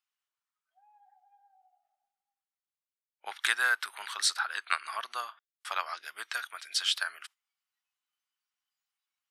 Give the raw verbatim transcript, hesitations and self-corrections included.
وبكده تكون خلصت حلقتنا النهاردة، فلو عجبتك ما تنساش تعمل